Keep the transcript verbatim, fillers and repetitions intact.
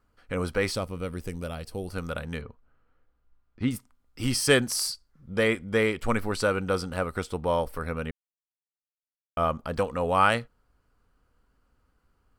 And it was based off of everything that I told him that I knew. He, he since they, they twenty-four seven doesn't have a crystal ball for him anymore. Um, I don't know why.